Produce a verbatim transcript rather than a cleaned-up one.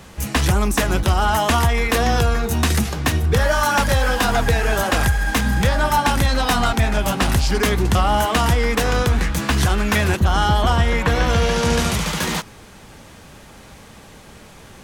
Canım seni kalaydı. Beri kara beri kara beri kara. Beni kala beni kala beni kala. Yüreğim kalaydı. Canım beni kalaydı.